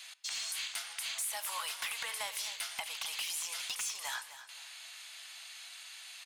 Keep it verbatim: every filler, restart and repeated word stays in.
Savourez Plus belle la vie avec les cuisines Ixina.